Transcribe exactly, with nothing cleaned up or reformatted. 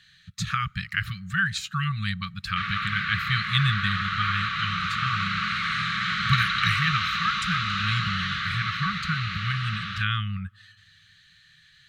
topic. I felt very strongly about the topic, and I, I feel inundated by it all the time. But I, I had a hard time labeling it. I had a hard time boiling it down